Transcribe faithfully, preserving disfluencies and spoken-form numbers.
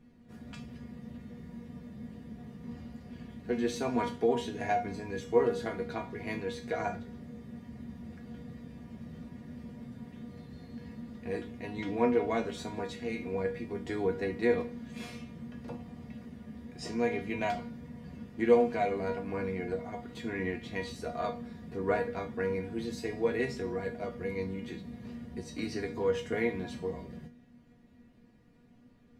There's just so much bullshit that happens in this world. It's hard to comprehend there's God. And, it, and you wonder why there's so much hate and why people do what they do. It seems like if you're not, you don't got a lot of money or the opportunity or chances to up the right upbringing. Who's to say what is the right upbringing? You just, it's easy to go astray in this world.